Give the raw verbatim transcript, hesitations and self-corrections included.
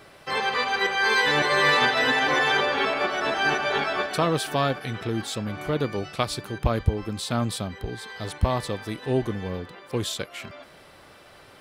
Taras five includes some incredible classical pipe organ sound samples as part of the Organ World voice section.